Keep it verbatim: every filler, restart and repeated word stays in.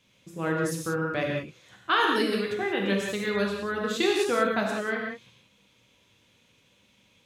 largest sperm bank. Oddly, the return address sticker was for the shoe store customer